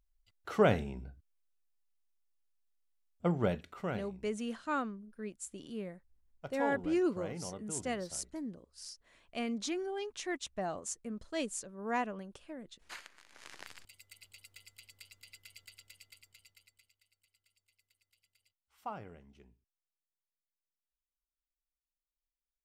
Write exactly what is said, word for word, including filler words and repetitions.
Crane. A red crane. No busy hum greets the ear. A there are bugles instead of site. spindles, and jingling church bells in place of rattling carriages. Fire engine.